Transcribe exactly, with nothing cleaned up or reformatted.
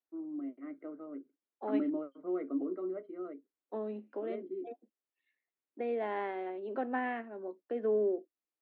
Ừm, mười hai câu thôi, à, Ôi. mười một thôi, còn bốn câu nữa chị ơi. Ôi, cố Cố lên lên chị. đây đây là những con ma và một cây dù.